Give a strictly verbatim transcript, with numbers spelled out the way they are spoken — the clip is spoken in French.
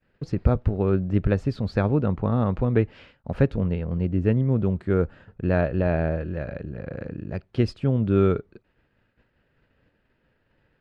c'est pas pour euh, déplacer son cerveau d'un point A à un point B. En fait, on est, on est des animaux, donc euh, la, la, la, la, la question de